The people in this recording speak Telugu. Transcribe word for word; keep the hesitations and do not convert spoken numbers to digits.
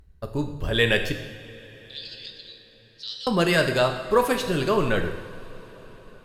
నాకు భలే నచ్చి మర్యాదగా ప్రొఫెషనల్గా ఉన్నాడు.